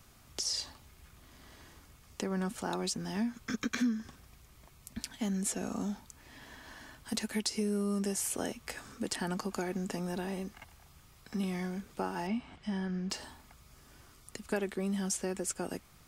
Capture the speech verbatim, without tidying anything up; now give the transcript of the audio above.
there were no flowers in there. And so I took her to this like botanical garden thing that I nearby, and they've got a greenhouse there that's got like